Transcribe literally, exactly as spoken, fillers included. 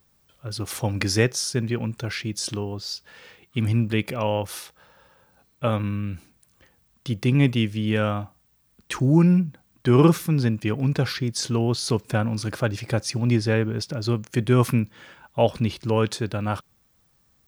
Also vom Gesetz sind wir unterschiedslos. Im Hinblick auf ähm, die Dinge, die wir tun dürfen, sind wir unterschiedslos, sofern unsere Qualifikation dieselbe ist. Also wir dürfen auch nicht Leute danach